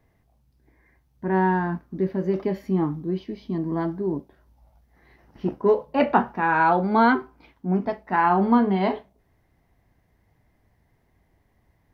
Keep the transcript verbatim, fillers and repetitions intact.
Pra poder fazer aqui assim, ó, duas xuxinhas do lado do outro. Ficou... Epa, calma! Muita calma, né?